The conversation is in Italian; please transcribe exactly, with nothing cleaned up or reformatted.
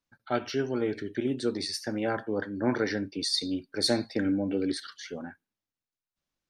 Agevole il riutilizzo di sistemi hardware non recentissimi presenti nel mondo dell'istruzione.